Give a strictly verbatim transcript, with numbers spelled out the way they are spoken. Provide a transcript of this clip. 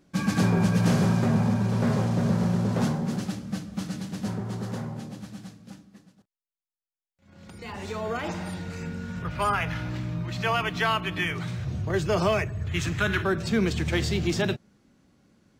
Dad, are you all right? We're fine. We still have a job to do. Where's the hood? He's in Thunderbird two, Mister Tracy. He said it.